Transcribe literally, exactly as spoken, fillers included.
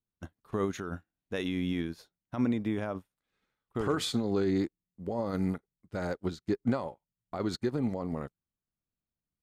Crozier that you use? How many do you have? Crozier? Personally, one that was, get, no, I was given one when I